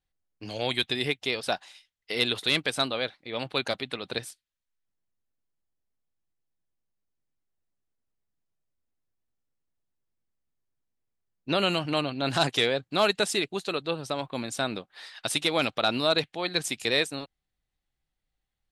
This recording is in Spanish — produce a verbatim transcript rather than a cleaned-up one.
No, yo te dije que, o sea, eh, lo estoy empezando a ver y vamos por el capítulo tres. No, no, no, no, no, no, nada que ver. No, ahorita sí, justo los dos estamos comenzando. Así que bueno, para no dar spoilers, si querés, ¿no?